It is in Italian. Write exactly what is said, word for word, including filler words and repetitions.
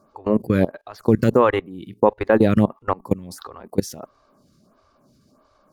comunque ascoltatori di hip hop italiano non conoscono, e questa